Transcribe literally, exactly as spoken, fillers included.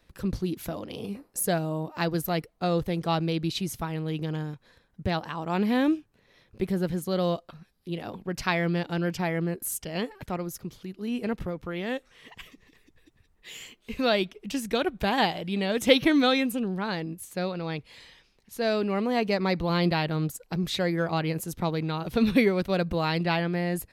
complete phony. So I was like, oh, thank God, maybe she's finally gonna bail out on him because of his little, you know, retirement, unretirement stint. I thought it was completely inappropriate. Like, just go to bed, you know, take your millions and run. So annoying. So normally I get my blind items. I'm sure your audience is probably not familiar with what a blind item is.